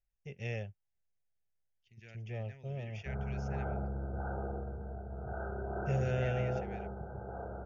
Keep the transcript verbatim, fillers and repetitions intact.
E, e. İkinci İkinci harfi ne harfi olur? Benim E. şehir turist denemedim. Hızlı yerine Ee, geçebilirim.